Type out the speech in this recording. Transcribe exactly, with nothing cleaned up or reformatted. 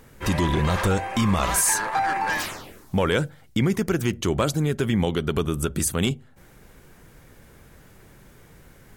Ти до Луната и Марс. Моля, имайте предвид, че обажданията ви могат да бъдат записвани,